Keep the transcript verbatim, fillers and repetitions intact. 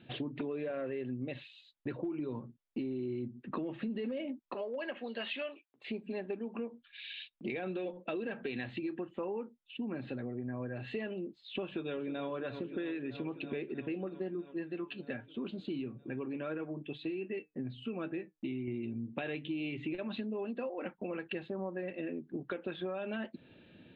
su último día del mes de julio. Eh, como fin de mes, como buena fundación, sin fines de lucro, llegando a duras penas. Así que por favor, súmense a la coordinadora, sean socios de la coordinadora. Siempre decimos que le pedimos desde, desde Luquita, súper sencillo, la coordinadora punto c l en Súmate, eh, para que sigamos haciendo bonitas obras como las que hacemos de eh, Carta Ciudadana.